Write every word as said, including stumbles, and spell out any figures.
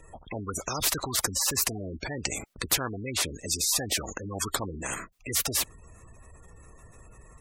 And with obstacles consistently impending, determination is essential in overcoming them. It's this